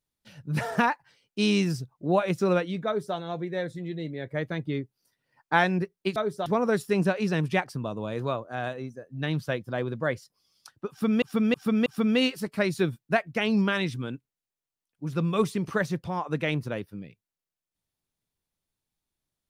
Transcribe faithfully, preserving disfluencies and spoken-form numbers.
That is what it's all about. You go, son, and I'll be there as soon as you need me. Okay, thank you. And it's one of those things that his name's Jackson, by the way, as well. Uh, he's a namesake today with a brace. But for me, for me, for me, for me, it's a case of that game management was the most impressive part of the game today for me.